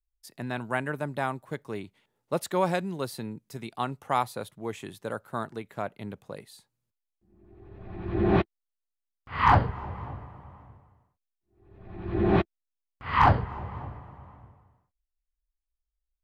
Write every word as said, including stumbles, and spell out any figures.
and then render them down quickly, let's go ahead and listen to the unprocessed whooshes that are currently cut into place.